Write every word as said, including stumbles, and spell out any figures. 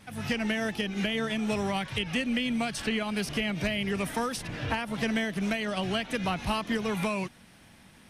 African-American mayor in Little Rock. It didn't mean much to you on this campaign. You're the first African-American mayor elected by popular vote.